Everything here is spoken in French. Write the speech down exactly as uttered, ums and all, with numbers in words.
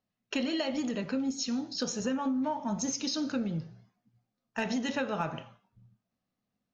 Quel est l'avis de la commission sur ces amendements en discussion commune ? Avis défavorable.